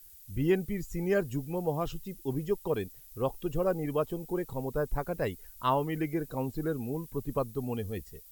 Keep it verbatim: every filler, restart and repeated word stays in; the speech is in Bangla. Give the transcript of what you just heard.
বিএনপির সিনিয়র যুগ্ম মহাসচিব অভিযোগ করেন, রক্তঝরা নির্বাচন করে ক্ষমতায় থাকাটাই আওয়ামী লীগের কাউন্সিলের মূল প্রতিপাদ্য মনে হয়েছে।